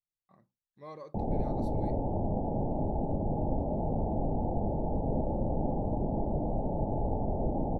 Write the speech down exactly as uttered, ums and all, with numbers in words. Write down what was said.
آه. ما وراء الطبيعة ده اسمه ايه؟